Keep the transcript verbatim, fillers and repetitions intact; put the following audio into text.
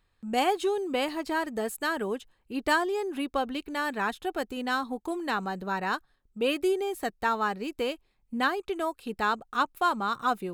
બે જૂન બે હજાર દસના રોજ ઇટાલિયન રિપબ્લિકના રાષ્ટ્રપતિના હુકમનામા દ્વારા બેદીને સત્તાવાર રીતે નાઇટનો ખિતાબ આપવામાં આવ્યો.